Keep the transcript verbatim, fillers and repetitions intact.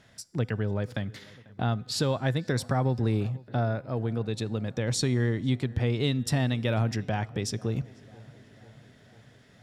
like a real life thing. Um, so I think there's probably uh, a Wingle digit limit there. So you're you could pay in ten and get one hundred back basically.